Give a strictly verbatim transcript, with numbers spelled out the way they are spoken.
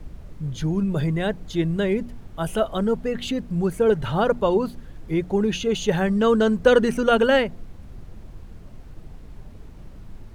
जून महिन्यात चेन्नईत असा अनपेक्षित मुसळधार पाऊस एकोणीसशे शहाण्णव नंतर दिसू लागलाय.